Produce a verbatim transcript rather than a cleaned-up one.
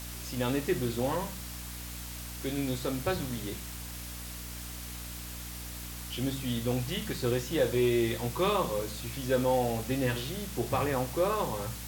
s'il en était besoin, que nous ne sommes pas oubliés. Je me suis donc dit que ce récit avait encore suffisamment d'énergie pour parler encore